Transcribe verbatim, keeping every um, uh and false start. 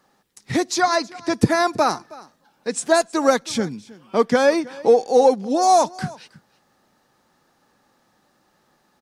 Hitchhike to Tampa. It's that direction, okay? Or, or walk.